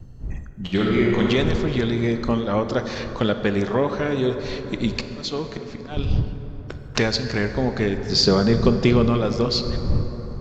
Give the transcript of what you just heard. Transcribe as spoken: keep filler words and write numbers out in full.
Yo ligué con Jennifer, yo ligué con la otra, con la pelirroja. Yo, ¿y, y qué pasó? Que al final te hacen creer como que se van a ir contigo, ¿no? Las dos.